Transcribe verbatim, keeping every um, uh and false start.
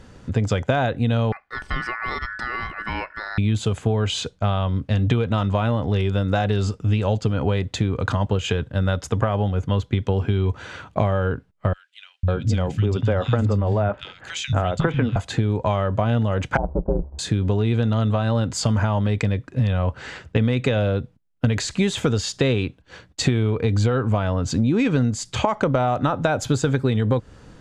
and things like that, you know, use of force um, and do it non-violently, then that is the ultimate way to accomplish it. And that's the problem with most people who are, are you know, or, you know, we would say our friends on the left, uh, Christian left, who are by and large pacifists, who believe in nonviolence, somehow make an, you know, they make a an excuse for the state to exert violence. And you even talk about, not that specifically in your book,